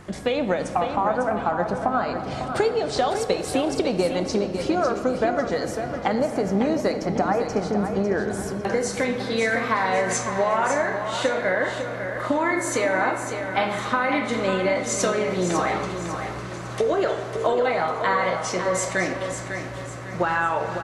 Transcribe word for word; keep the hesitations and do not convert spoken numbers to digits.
Favorites are harder and harder to find. Premium shelf space seems to be given to pure fruit beverages, and this is music to dietitians' ears. This drink here has water, sugar, corn syrup, and hydrogenated soybean oil. Oil? Oil added to this drink. Wow.